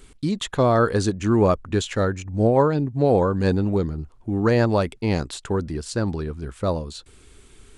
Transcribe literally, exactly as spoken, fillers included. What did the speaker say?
Each car, as it drew up, discharged more and more men and women who ran like ants toward the assembly of their fellows.